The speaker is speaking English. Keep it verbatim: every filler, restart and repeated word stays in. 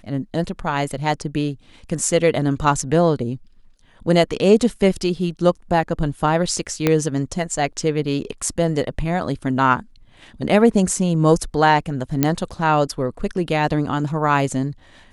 and an enterprise that had to be considered an impossibility, when at the age of fifty he looked back upon five or six years of intense activity expended apparently for naught, when everything seemed most black and the financial clouds were quickly gathering on the horizon,